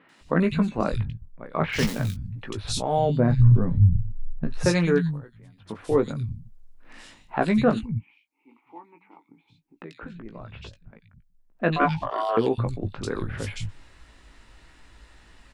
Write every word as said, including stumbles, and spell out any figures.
Barney complied by ushering them into a small back room and setting the required jams before them. Having done which, he informed the travelers that they could be lodged that night, and left the little couple to their refreshment.